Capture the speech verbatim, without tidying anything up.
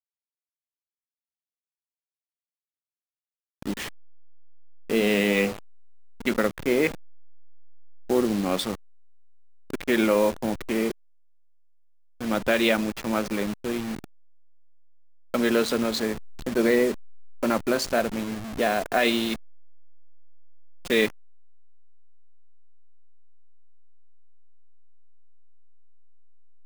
Eh, yo creo que por un oso, porque lo como que me mataría mucho más lento y en cambio el oso no sé, siento que con aplastarme ya ahí sí.